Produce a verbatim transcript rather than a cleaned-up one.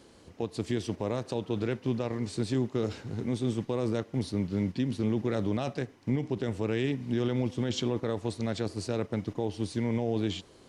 Pot să fie supărați, autodreptul, dar sunt sigur că nu sunt supărați de acum, sunt în timp, sunt lucruri adunate, nu putem fără ei. Eu le mulțumesc celor care au fost în această seară pentru că au susținut nouăzeci